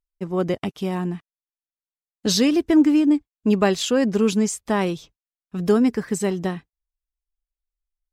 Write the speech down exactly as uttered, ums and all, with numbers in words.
воды океана. Жили пингвины небольшой дружной стаей в домиках изо льда.